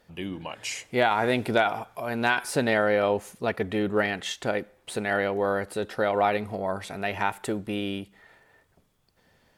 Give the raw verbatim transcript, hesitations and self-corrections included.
do much. Yeah, I think that in that scenario, like a Dude Ranch type scenario where it's a trail riding horse and they have to be